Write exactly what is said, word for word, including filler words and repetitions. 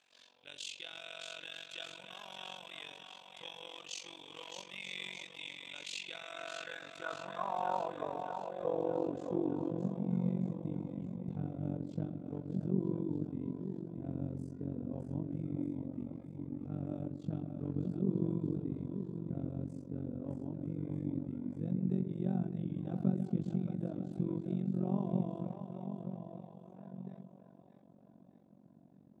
لشکر جوانای پرشور و امیدیم، لشکر جوانای پرشور و امیدیم، پرچم رو بزودی دست آقامیدیم، پرچم رو بزودی دست آقامیدیم. زندگی یعنی نفس کشیدم تو این راه،